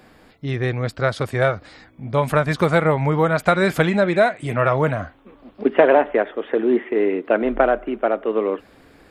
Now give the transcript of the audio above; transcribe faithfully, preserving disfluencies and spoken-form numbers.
y de nuestra sociedad. Don Francisco Cerro, muy buenas tardes, feliz Navidad y enhorabuena. Muchas gracias, José Luis, eh, también para ti y para todos los